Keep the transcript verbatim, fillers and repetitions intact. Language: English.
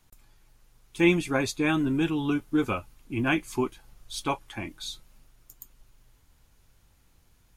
Teams race down the Middle Loop River in eight-foot stock tanks.